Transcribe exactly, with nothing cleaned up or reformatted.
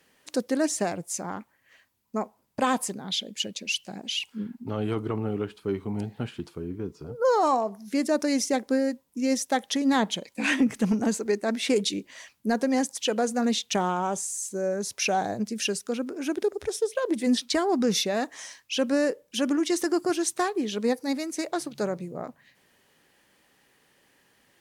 To tyle serca, no pracy naszej przecież też. No i ogromna ilość twoich umiejętności, twojej wiedzy. No, wiedza to jest jakby, jest tak czy inaczej, tak? To ona sobie tam siedzi. Natomiast trzeba znaleźć czas, sprzęt i wszystko, żeby, żeby to po prostu zrobić. Więc chciałoby się, żeby, żeby ludzie z tego korzystali, żeby jak najwięcej osób to robiło.